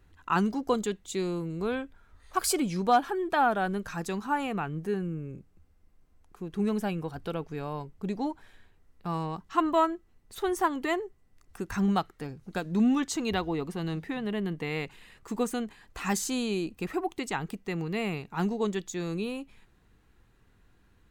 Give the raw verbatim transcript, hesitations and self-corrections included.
안구 건조증을 확실히 유발한다라는 가정하에 만든 그 동영상인 것 같더라고요. 그리고 어, 한번 손상된 그 각막들, 그러니까 눈물층이라고 여기서는 표현을 했는데 그것은 다시 이렇게 회복되지 않기 때문에 안구 건조증이